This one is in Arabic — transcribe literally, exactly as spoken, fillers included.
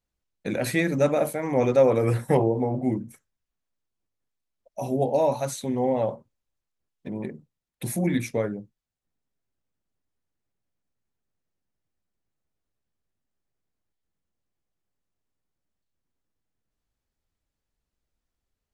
الاخير ده بقى فاهم، ولا ده ولا ده هو موجود. هو اه حاسه ان هو يعني طفولي شويه.